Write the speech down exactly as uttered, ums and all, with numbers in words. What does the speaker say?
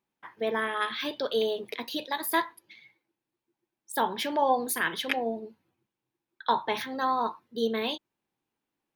เวลาให้ตัวเองอาทิตย์ละสักสองชั่วโมงสามชั่วโมงออกไปข้างนอกดีไหม